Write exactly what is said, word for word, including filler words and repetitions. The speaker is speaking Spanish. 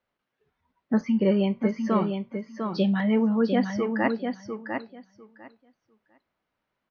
Los ingredientes, Los ingredientes son, son yema de huevo y azúcar, y azúcar, y azúcar.